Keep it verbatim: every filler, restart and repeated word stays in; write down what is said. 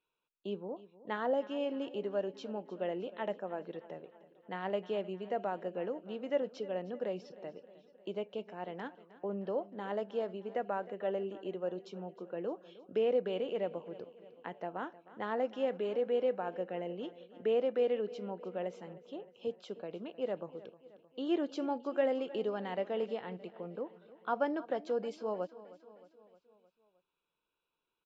ಇವು ನಾಲಗೆಯಲ್ಲಿ ಇರುವ ರುಚಿಮೊಗ್ಗುಗಳಲ್ಲಿ ಅಡಕವಾಗಿರುತ್ತವೆ. ನಾಲಗೆಯ ವಿವಿಧ ಭಾಗಗಳು ವಿವಿಧ ರುಚಿಗಳನ್ನು ಗ್ರಹಿಸುತ್ತವೆ. ಇದಕ್ಕೆ ಕಾರಣ ಒಂದೋ ನಾಲಗೆಯ ವಿವಿಧ ಭಾಗಗಳಲ್ಲಿ ಇರುವ ರುಚಿಮೊಗ್ಗುಗಳು ಬೇರೆ ಬೇರೆ ಇರಬಹುದು, ಅಥವಾ ನಾಲಗೆಯ ಬೇರೆ ಬೇರೆ ಭಾಗಗಳಲ್ಲಿ ಬೇರೆ ಬೇರೆ ರುಚಿಮೊಗ್ಗುಗಳ ಸಂಖ್ಯೆ ಹೆಚ್ಚು ಕಡಿಮೆ ಇರಬಹುದು. ಈ ರುಚಿಮೊಗ್ಗುಗಳಲ್ಲಿ ಇರುವ ನರಗಳಿಗೆ ಅಂಟಿಕೊಂಡು ಅವನ್ನು ಪ್ರಚೋದಿಸುವ